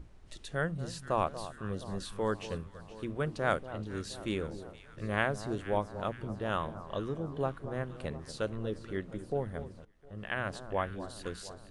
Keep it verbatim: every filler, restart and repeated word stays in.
To turn his thoughts from his misfortune, he went out into this field, and as he was walking up and down, a little black mannikin suddenly appeared before him, and asked why he was so sad.